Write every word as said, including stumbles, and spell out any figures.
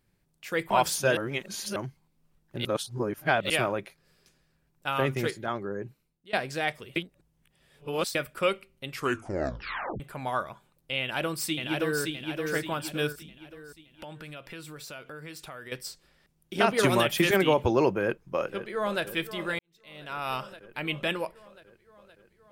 Traquan offsetting it some. And that's really bad. It's yeah. not like um, anything Tra- to downgrade. Yeah, exactly. Well, let's have Cook and Traquan and Kamara. And I don't see and either, I don't see either Traquan Smith either bumping up his rece- or his targets. He'll Not be too much. He's going to go up a little bit, but he'll be around that fifty range. And uh, I mean, Ben.